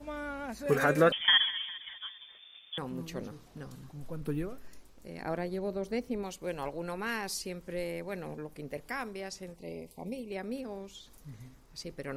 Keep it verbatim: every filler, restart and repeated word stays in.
Full Hatlot. No, mucho no. no, no. ¿Cuánto lleva? Eh, ahora llevo dos décimos, bueno, alguno más, siempre, bueno, lo que intercambias entre familia, amigos, uh-huh. así, pero